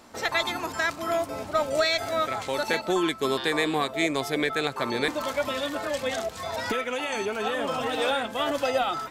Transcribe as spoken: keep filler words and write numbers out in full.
Esa calle como está, puro, puro hueco. Transporte entonces, público no tenemos aquí, no se meten las camionetas. ¿Quiere que lo lleve? Yo lo llevo. Vamos para allá.